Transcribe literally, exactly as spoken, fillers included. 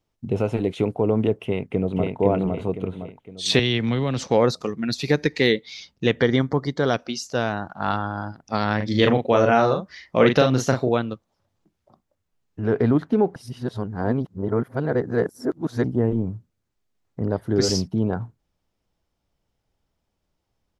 de esa selección Colombia que, que nos que, que marcó a nos, que nosotros. Nos, que nos... Sí, muy buenos jugadores colombianos. Fíjate que le perdí un poquito la pista a, a Guillermo Cuadrado. ¿Ahorita dónde está jugando? Lo- El último que sí se sonaba y miró el Fanare- se puso ahí en la Pues Fiorentina.